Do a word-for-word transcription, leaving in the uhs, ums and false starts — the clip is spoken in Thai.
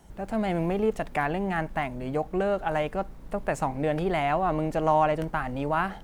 แล้วทำไมมึงไม่รีบจัดการเรื่องงานแต่งหรือยกเลิกอะไรก็ตั้งแต่สองเดือนที่แล้วอ่ะมึงจะรออะไรจนป่านนี้วะ